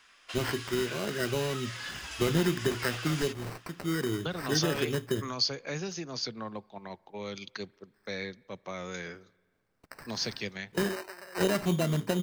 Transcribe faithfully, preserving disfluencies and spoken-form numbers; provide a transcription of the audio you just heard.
No sé qué, oiga, don, don Eric del Castillo, ¿qué quiere? Pero no sé, no sé, ese sí no sé, no lo conozco, el que el papá de, no sé quién es. Era fundamental